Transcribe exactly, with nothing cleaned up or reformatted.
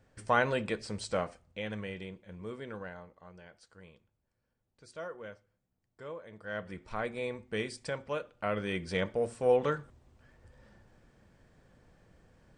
We finally get some stuff animating and moving around on that screen. To start with, go and grab the Pygame base template out of the example folder.